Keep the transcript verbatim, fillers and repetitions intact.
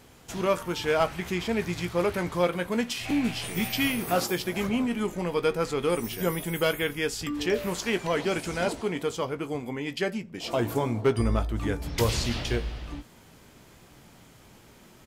سوراخ بشه، اپلیکیشن دیجیکالات هم کار نکنه، چی میشه؟ هیچی. از تشنگی میمیری و خانواده‌ات عزادار میشه. یا میتونی برگردی از سیبچه نسخه پایدارشو نصب کنی تا صاحب قمقمه جدید بشی. آیفون بدون محدودیت با سیبچه.